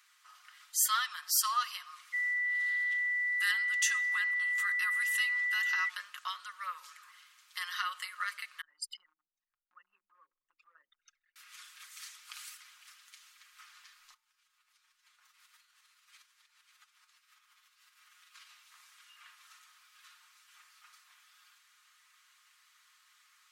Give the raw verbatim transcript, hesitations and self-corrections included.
Simon saw him. Then the two went over everything that happened on the road and how they recognized him when he broke the bread.